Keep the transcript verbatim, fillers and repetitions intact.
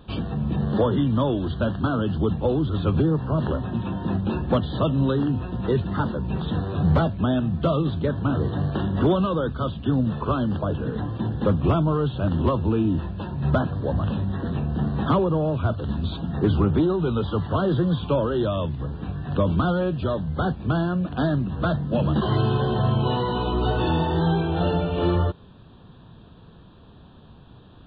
For he knows that marriage would pose a severe problem. But suddenly, it happens. Batman does get married to another costumed crime fighter, the glamorous and lovely Batwoman. How it all happens is revealed in the surprising story of The Marriage of Batman and Batwoman.